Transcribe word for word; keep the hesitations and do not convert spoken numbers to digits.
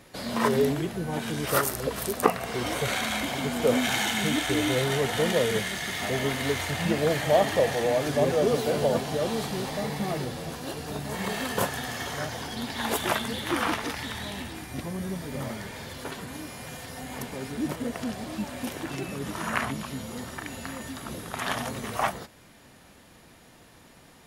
I midten var det lidt alt. Det er helt det. Det er jo et dummer. Det vil lægge sig fire år kvartstop, og alle andre er på fem år. Det er jo sådan et kvartmarked. Nu kommer lige om det der.